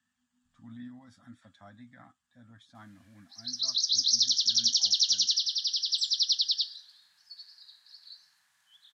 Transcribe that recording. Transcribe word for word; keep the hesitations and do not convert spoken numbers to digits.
Tullio ist ein Verteidiger, der durch seinen hohen Einsatz und Siegeswillen auffällt.